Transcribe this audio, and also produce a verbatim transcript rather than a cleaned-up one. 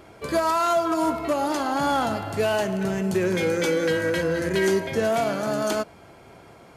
Kau lupakan menderita.